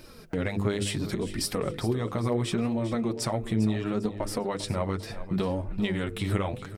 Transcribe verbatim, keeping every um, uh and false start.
rękojeści do tego pistoletu i okazało się, że można go całkiem nieźle dopasować nawet do niewielkich rąk.